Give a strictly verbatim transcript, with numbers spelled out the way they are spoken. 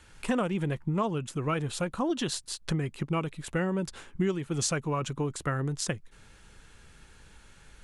cannot even acknowledge the right of psychologists to make hypnotic experiments merely for the psychological experiment's sake.